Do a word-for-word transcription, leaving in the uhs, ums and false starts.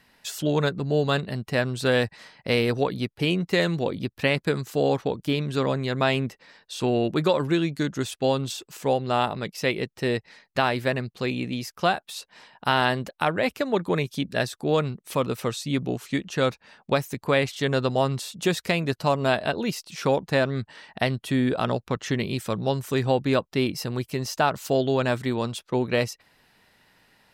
flowing at the moment in terms of uh, what you painting, what you prepping for, what games are on your mind. So we got a really good response from that. I'm excited to dive in and play these clips, and I reckon we're going to keep this going for the foreseeable future with the question of the month. Just kind of turn it, at least short term, into an opportunity for monthly hobby updates, and we can start following everyone's progress.